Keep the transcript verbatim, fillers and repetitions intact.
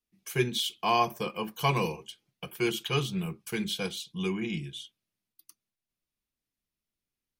Prince Arthur of Connaught, a first cousin of Princess Louise.